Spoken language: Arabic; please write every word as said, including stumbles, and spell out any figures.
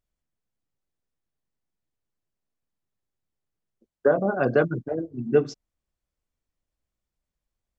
ده بقى ده مكان اللبس.